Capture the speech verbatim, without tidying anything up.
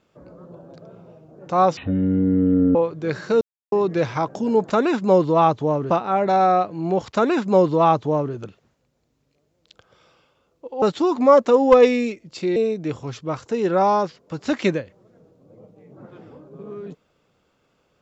تاسو د ښځو د حقونو مختلف موضوعات واورېدل په اړه مختلف موضوعات واورېدل. څوک ما ته ووایي چې د خوشبختۍ راز په څه کې دی؟